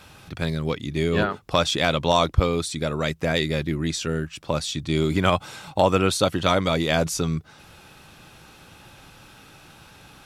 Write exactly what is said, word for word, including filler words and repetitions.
depending on what you do. Yeah. Plus, you add a blog post, you got to write that, you got to do research. Plus, you do, you know, all the other stuff you're talking about. You add some